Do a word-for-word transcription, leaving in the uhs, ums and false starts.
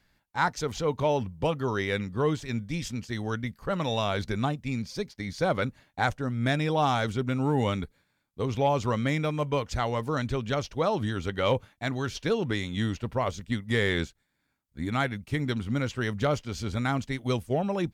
Acts of so-called buggery and gross indecency were decriminalized in nineteen sixty-seven after many lives had been ruined. Those laws remained on the books, however, until just twelve years ago and were still being used to prosecute gays. The United Kingdom's Ministry of Justice has announced it will formally